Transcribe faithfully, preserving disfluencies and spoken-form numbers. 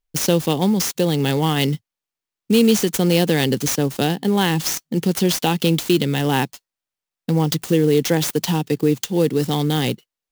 the sofa almost spilling my wine. Mimi sits on the other end of the sofa and laughs and puts her stockinged feet in my lap. I want to clearly address the topic we've toyed with all night.